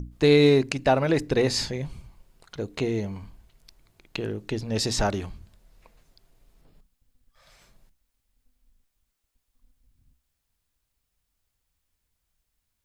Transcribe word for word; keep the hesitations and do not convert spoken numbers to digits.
de quitarme el estrés, ¿sí? Creo que, creo que es necesario.